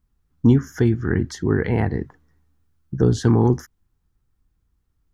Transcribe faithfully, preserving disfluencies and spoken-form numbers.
New favorites were added, though some old